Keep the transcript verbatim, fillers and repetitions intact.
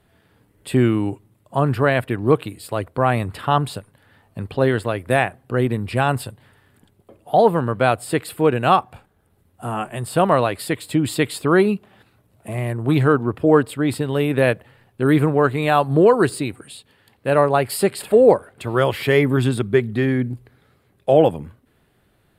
to undrafted rookies like Brian Thompson and players like that, Braden Johnson. All of them are about six foot and up, uh, and some are like six two, six three. And we heard reports recently that they're even working out more receivers that are like six four. Terrell Shavers is a big dude. All of them.